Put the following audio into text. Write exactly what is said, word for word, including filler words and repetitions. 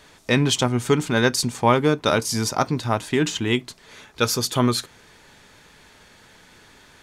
Ende Staffel fünf in der letzten Folge, da als dieses Attentat fehlschlägt, dass das Thomas